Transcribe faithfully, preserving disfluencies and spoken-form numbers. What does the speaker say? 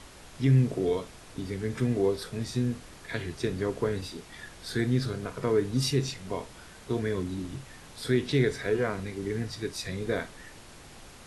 英国已经跟中国重新开始建交关系，所以你所拿到的一切情报都没有意义，所以这个才让那个零零七的前一代